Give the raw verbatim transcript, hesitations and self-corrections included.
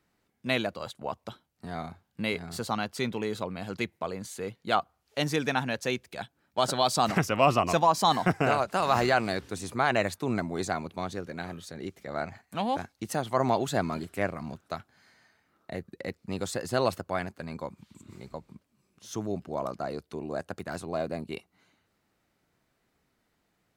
neljätoista vuotta. Jaa, niin jaa. Se sanoi, että siinä tuli isolla miehellä tippalinssiä. Ja en silti nähnyt, että se itkee, vaan se vaan sanoi. se vaan sanoi. Se vaan sanoi. Tämä, tämä on vähän jännä juttu. Siis mä en edes tunne mun isää, mutta mä oon silti nähnyt sen itkevän. Itse asiassa varmaan useammankin kerran, mutta et, et, niinku se, sellaista painetta niinku, niinku suvun puolelta ei ole tullut, että pitäisi olla jotenkin